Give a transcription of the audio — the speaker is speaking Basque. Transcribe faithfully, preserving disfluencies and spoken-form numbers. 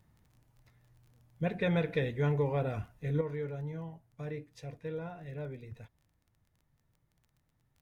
Merke-merke joango gara Elorrioraino barik txartela erabilita.